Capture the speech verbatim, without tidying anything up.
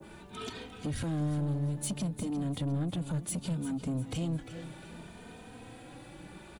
Efa nanantsika ny tenin'Andriamanitra fa atsika mandiny tena.